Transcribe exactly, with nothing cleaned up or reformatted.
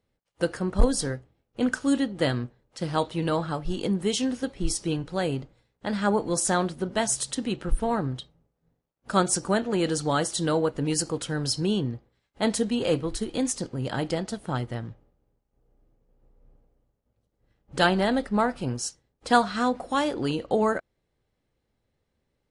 The composer included them to help you know how he envisioned the piece being played and how it will sound the best to be performed. Consequently, it is wise to know what the musical terms mean and to be able to instantly identify them. Dynamic markings tell how quietly or